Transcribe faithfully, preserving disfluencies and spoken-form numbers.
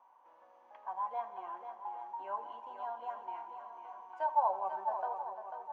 把它晾凉，油一定要晾凉，这会儿我们的豆腐